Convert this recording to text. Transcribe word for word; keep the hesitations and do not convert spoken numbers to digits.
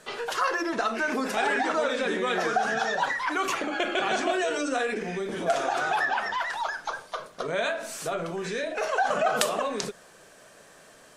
다리를 남자는 못 다리를 이렇게 벌리자 이거 할 때는 이렇게 마지막에 하면서 나 이렇게 보고 있는 거야. 왜? 나 왜 보지? 나 하고 있어.